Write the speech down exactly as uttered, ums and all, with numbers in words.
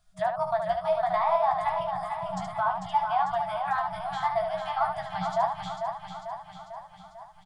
drug को मदरक में बनाया यात्रा के जिन बात किया गया मंदिर प्रांत नगर में और तत्पश्चात